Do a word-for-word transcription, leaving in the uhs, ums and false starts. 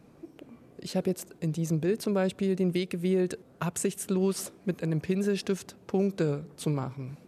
Ich habe jetzt in diesem Bild zum Beispiel den Weg gewählt, absichtslos mit einem Pinselstift Punkte zu machen.